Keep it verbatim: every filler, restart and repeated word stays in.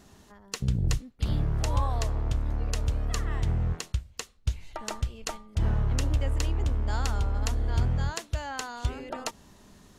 People. Don't even know. I mean, he doesn't even know.